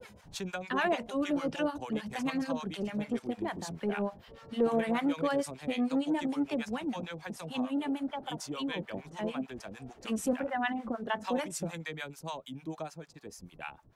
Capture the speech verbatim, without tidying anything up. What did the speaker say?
Sin A ver, tu lo otro no estás ganando porque le metiste plata, pero lo orgánico es genuinamente bueno, es genuinamente atractivo, ¿sabes? Y siempre te van a encontrar por eso.